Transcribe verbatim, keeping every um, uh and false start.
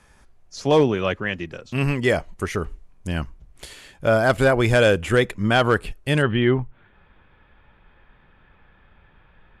slowly like Randy does. Mm-hmm, yeah, for sure. Yeah. Uh, after that, we had a Drake Maverick interview.